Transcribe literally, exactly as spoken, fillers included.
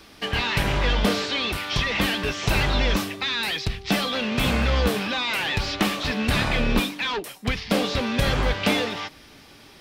With those American